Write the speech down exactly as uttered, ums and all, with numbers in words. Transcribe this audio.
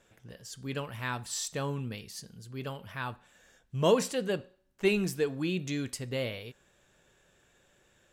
this. We don't have stonemasons. We don't have most of the things that we do today.